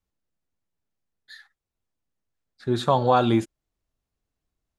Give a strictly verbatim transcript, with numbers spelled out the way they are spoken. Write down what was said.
ชื่อช่องว่าลิส